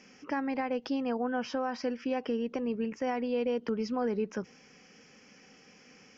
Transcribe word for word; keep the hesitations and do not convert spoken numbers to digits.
Kamerarekin egun osoa selfieak egiten ibiltzeari ere turismo deritzote.